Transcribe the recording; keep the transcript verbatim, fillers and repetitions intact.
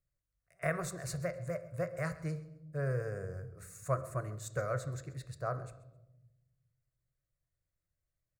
Amazon, altså hvad, hvad, hvad er det øh, for, for en størrelse? Måske vi skal starte med.